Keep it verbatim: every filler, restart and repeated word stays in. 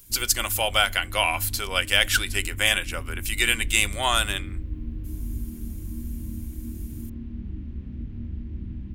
if it's going to fall back on Goff to like actually take advantage of it. If you get into game one and